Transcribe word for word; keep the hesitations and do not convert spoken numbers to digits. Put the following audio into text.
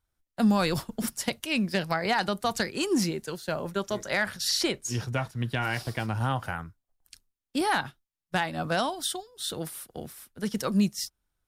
een mooie ontdekking, zeg maar. Ja, dat dat erin zit of zo. Of dat dat ergens zit. Je gedachten met jou eigenlijk aan de haal gaan. Ja, bijna wel soms. Of, of dat je het ook niet